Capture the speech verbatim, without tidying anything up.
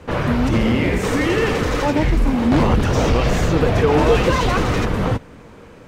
私は全てを渡し